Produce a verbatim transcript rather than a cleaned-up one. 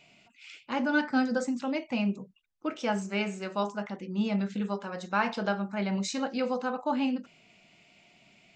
Aí a dona Cândida se intrometendo, porque às vezes eu volto da academia, meu filho voltava de bike, eu dava pra ele a mochila e eu voltava correndo